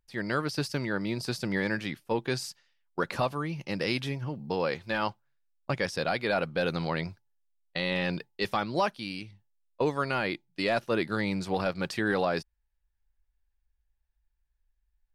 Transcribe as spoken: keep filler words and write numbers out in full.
to your nervous system, your immune system, your energy, focus, recovery, and aging. Oh boy. Now, like I said, I get out of bed in the morning, and if I'm lucky, overnight, the Athletic Greens will have materialized